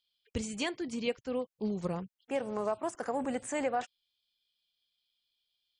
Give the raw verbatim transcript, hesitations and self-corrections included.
президенту-директору Лувра. Первый мой вопрос. Каковы были цели вашего